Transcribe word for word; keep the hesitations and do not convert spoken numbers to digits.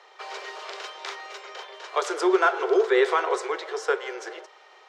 Aus den sogenannten Rohwäfern aus multikristallinen Silizium